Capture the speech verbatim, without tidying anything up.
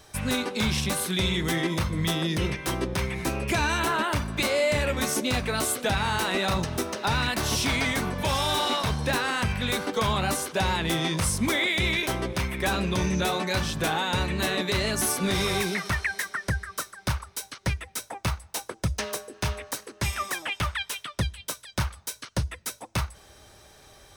И счастливый мир, как первый снег растаял, отчего так легко расстались мы в канун долгожданной весны.